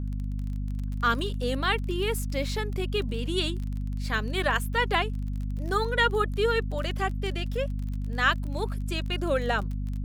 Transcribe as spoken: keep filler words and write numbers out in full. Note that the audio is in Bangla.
আমি এমআরটিএস স্টেশন থেকে বেরিয়েই সামনের রাস্তাটায় নোংরা ভর্তি হয়ে পড়ে থাকতে দেখে নাক মুখ চেপে ধরলাম।